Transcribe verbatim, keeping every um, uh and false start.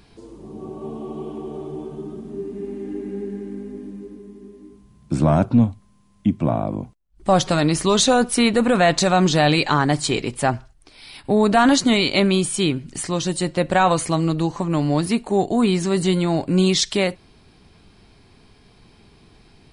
Zlatno i plavo. Poštovani slušaoci, dobroveče vam želi Ana Ćirica. U današnjoj emisiji slušat ćete pravoslavnu duhovnu muziku u izvođenju Niške